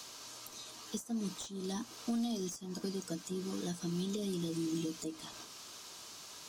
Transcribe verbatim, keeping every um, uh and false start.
Esta mochila une el centro educativo, la familia y la biblioteca.